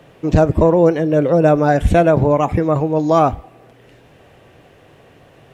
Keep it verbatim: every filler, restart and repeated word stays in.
تذكرون أن العلماء اختلفوا رحمهم الله